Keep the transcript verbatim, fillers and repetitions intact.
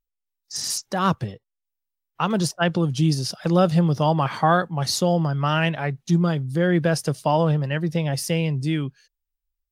Stop it. I'm a disciple of Jesus. I love him with all my heart, my soul, my mind. I do my very best to follow him in everything I say and do.